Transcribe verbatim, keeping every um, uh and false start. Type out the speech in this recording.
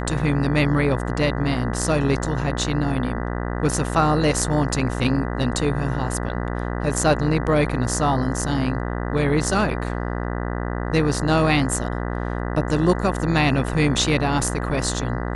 to whom the memory of the dead man, so little had she known him, was a far less haunting thing than to her husband, had suddenly broken a silence, saying, "Where is Oak?" There was no answer, but the look of the man of whom she had asked the question,